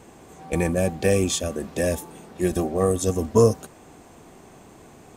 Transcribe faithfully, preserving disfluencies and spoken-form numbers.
And in that day shall the deaf hear the words of a book,